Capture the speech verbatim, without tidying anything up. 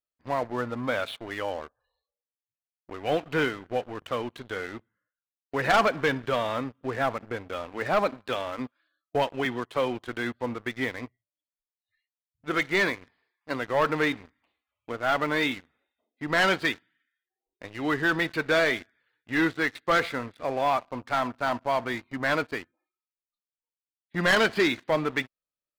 while we're in the mess we are. We won't do what we're told to do. We haven't been done. We haven't been done. We haven't done what we were told to do from the beginning. The beginning in the Garden of Eden with Adam and Eve, humanity. And you will hear me today use the expressions a lot from time to time, probably humanity. Humanity from the beginning.